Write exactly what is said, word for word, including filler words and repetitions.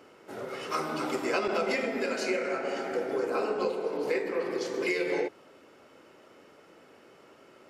Anda que te anda bien de la sierra, como heraldos con cetros despliego.